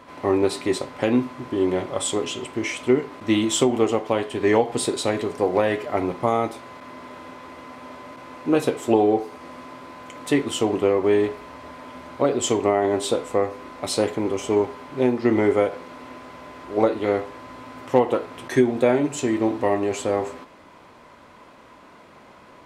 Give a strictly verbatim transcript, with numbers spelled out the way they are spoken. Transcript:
or in this case a pin, being a, a switch that's pushed through. The solders apply to the opposite side of the leg and the pad. Let it flow, take the solder away, let the solder iron sit for a second or so, then remove it, let your product cool down so you don't burn yourself.